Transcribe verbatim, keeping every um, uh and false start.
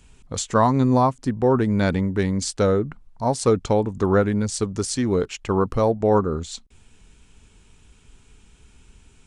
A strong and lofty boarding netting being stowed also told of the readiness of the Sea Witch to repel boarders.